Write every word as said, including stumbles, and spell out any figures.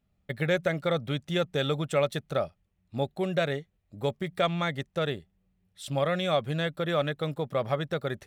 ହେଗଡେ ତାଙ୍କର ଦ୍ୱିତୀୟ ତେଲୁଗୁ ଚଳଚ୍ଚିତ୍ର 'ମୁକୁଣ୍ଡା'ରେ ଗୋପିକାମ୍ମା ଗୀତରେ ସ୍ମରଣୀୟ ଅଭିନୟ କରି ଅନେକଙ୍କୁ ପ୍ରଭାବିତ କରିଥିଲେ ।